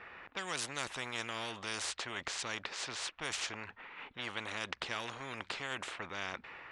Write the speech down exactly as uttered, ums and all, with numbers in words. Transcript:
There was nothing in all this to excite suspicion, even had Calhoun cared for that.